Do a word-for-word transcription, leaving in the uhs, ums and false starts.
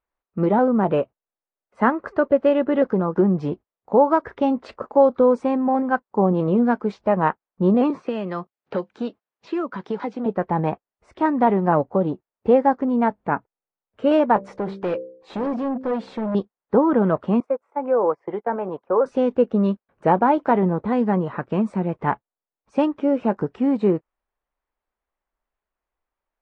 村生まれ。サンクトペテルブルクの軍事、工学建築高等専門学校に入学したが、にねん生の時、詩を書き始めたため、スキャンダルが起こり、停学になった。刑罰として、囚人と一緒に道路の建設作業をするために強制的にザバイカルの大河に派遣された。せんきゅうひゃくきゅうじゅう